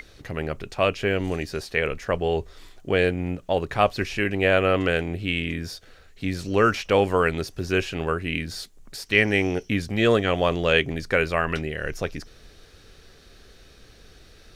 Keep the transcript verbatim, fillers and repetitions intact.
coming up to touch him, when he says stay out of trouble, when all the cops are shooting at him and he's he's lurched over in this position where he's standing, he's kneeling on one leg and he's got his arm in the air. It's like he's